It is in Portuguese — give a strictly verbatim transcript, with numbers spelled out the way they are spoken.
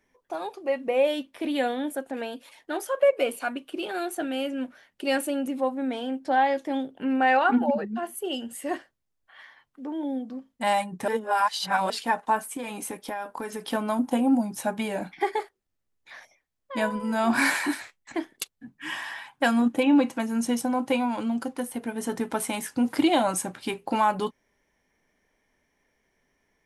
Tanto bebê e criança também. Não só bebê, sabe? Criança mesmo. Criança em desenvolvimento. Ah, eu tenho o maior amor e Uhum. paciência do mundo. É, então eu acho, eu acho que é a paciência, que é a coisa que eu não tenho muito, sabia? Eu não, eu não tenho muito, mas eu não sei se eu não tenho, nunca testei pra ver se eu tenho paciência com criança, porque com adulto